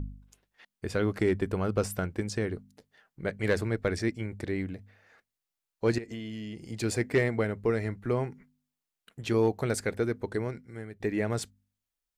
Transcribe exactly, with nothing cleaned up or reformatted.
Es algo que te tomas bastante en serio. Me- Mira, eso me parece increíble. Oye, y, y yo sé que, bueno, por ejemplo, yo con las cartas de Pokémon me metería más